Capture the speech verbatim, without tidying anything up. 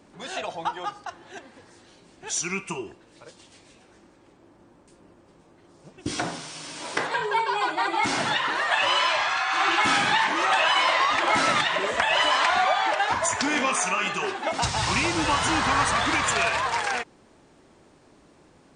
むしろ本業です。すると机がスライド、クリームバズーカが炸裂。